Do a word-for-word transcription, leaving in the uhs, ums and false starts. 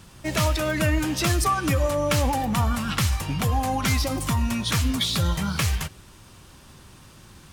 到这人间做牛马，不理想风中沙。